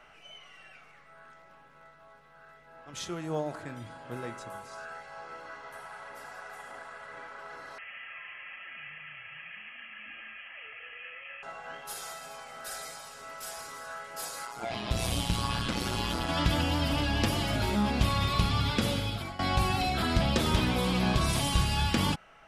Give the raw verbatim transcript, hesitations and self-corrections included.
I'm sure you all can relate to this.